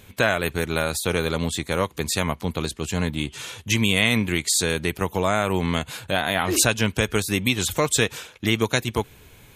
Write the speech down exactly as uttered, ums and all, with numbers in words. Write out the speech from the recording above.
per la storia della musica rock. Pensiamo appunto all'esplosione di Jimi Hendrix, dei Procolarum, eh, al sergeant Pepper's dei Beatles. Forse li hai evocati poco